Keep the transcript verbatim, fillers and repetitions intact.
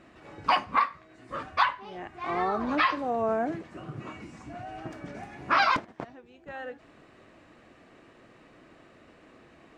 Yeah, on the floor. Have you got a